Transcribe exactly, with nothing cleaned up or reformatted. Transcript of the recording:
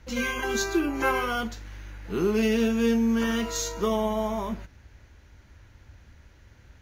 Used to not living next door.